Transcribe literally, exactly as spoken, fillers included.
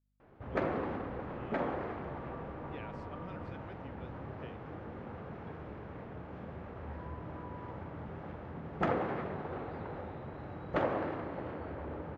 Yes, I'm one hundred percent with you, but okay.